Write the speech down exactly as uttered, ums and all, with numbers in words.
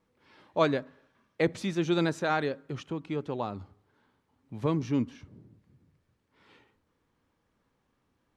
Olha, é preciso ajuda nessa área? Eu estou aqui ao teu lado. Vamos juntos.